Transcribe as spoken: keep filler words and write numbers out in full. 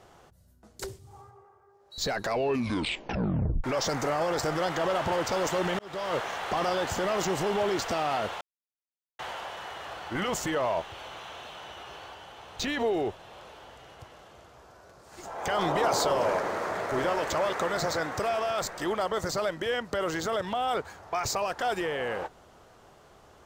Se acabó el descanso. Los entrenadores tendrán que haber aprovechado estos minutos para leccionar a sus futbolistas. Lucio. Chibu. Cambiaso. Cuidado, chaval, con esas entradas, que unas veces salen bien, pero si salen mal, vas a la calle.